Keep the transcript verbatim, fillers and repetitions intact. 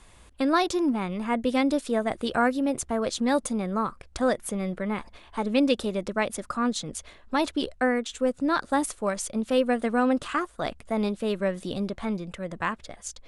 Enlightened men had begun to feel that the arguments by which Milton and Locke, Tillotson and Burnet had vindicated the rights of conscience might be urged with not less force in favor of the Roman Catholic than in favor of the Independent or the Baptist.